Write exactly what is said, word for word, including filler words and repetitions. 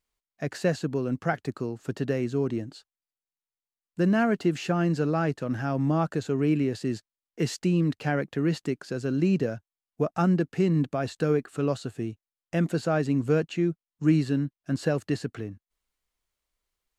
accessible and practical for today's audience. The narrative shines a light on how Marcus Aurelius's esteemed characteristics as a leader were underpinned by Stoic philosophy, emphasizing virtue, reason, and self-discipline.